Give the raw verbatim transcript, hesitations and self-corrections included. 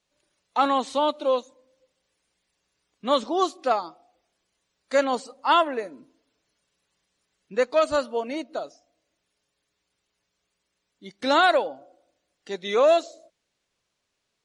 A nosotros nos gusta que nos hablen de cosas bonitas. Y claro que Dios